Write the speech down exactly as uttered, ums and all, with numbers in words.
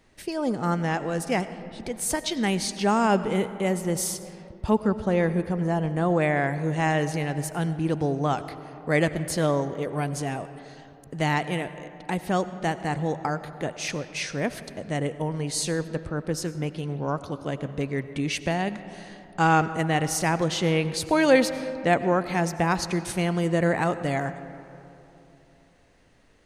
Feeling on that was, yeah, he did such a nice job as this poker player who comes out of nowhere, who has, you know, this unbeatable luck right up until it runs out. That, you know, I felt that that whole arc got short shrift, that it only served the purpose of making Rourke look like a bigger douchebag, um, and that establishing, spoilers, that Rourke has bastard family that are out there.